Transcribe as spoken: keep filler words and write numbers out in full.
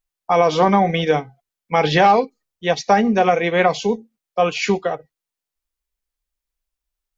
a la zona humida, marjal i estany de la ribera sud del Xúquer.